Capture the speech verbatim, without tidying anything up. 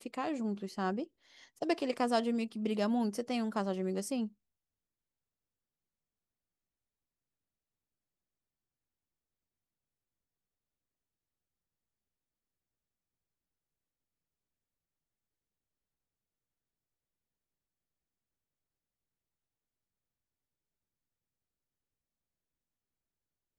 ficar juntos, sabe? Sabe aquele casal de amigo que briga muito? Você tem um casal de amigo assim?